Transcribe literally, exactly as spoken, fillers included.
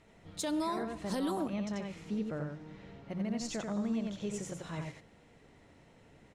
चङो हलूं. Anti-fever. Administer only in cases of high